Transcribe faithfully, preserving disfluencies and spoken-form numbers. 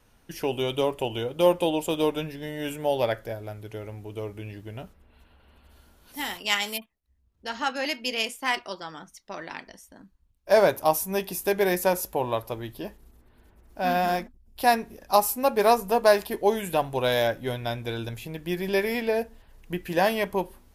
üç oluyor, dört oluyor. dört olursa dördüncü gün yüzme olarak değerlendiriyorum bu dördüncü günü. Ha, yani daha böyle bireysel o zaman sporlardasın. Evet, aslında ikisi de bireysel sporlar tabii ki. Hı Ee, hı. kend, aslında biraz da belki o yüzden buraya yönlendirildim. Şimdi birileriyle bir plan yapıp